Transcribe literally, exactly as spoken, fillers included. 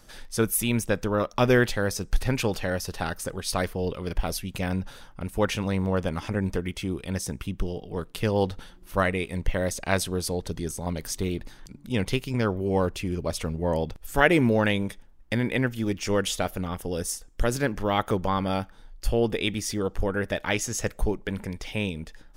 So it seems that there were other terrorist, potential terrorist attacks that were stifled over the past weekend. Unfortunately, more than one hundred thirty-two innocent people were killed Friday in Paris as a result of the Islamic State, you know, taking their war to the Western world. Friday morning, in an interview with George Stephanopoulos, President Barack Obama told the A B C reporter that ISIS had, quote, been contained.